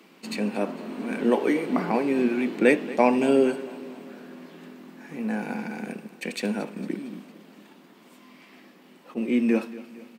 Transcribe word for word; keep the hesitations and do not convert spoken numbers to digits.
Trường hợp lỗi báo như replace toner hay là trường hợp bị không in được